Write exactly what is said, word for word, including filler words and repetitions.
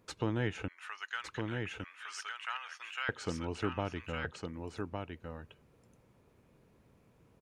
Explanation for the gun explanation for the gun Jonathan Jackson was her bodyguard. Jackson was her bodyguard.